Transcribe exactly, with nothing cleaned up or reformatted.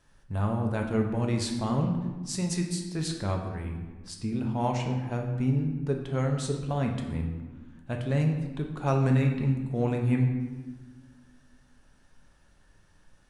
Now that her body is found, since its discovery, still harsher have been the terms applied to him, at length to culminate in calling him